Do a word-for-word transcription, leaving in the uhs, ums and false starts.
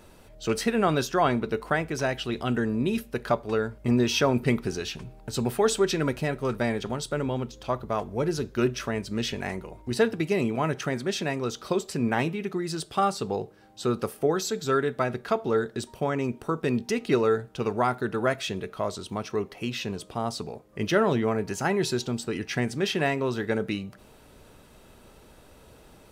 So it's hidden on this drawing, but the crank is actually underneath the coupler in this shown pink position. And so before switching to mechanical advantage, I want to spend a moment to talk about what is a good transmission angle. We said at the beginning, you want a transmission angle as close to ninety degrees as possible so that the force exerted by the coupler is pointing perpendicular to the rocker direction to cause as much rotation as possible. In general, you want to design your system so that your transmission angles are going to be